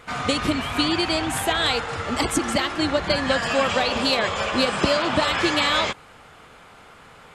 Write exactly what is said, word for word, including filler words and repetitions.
They can feed it inside, and that's exactly what they look for right here. We have Bill backing out.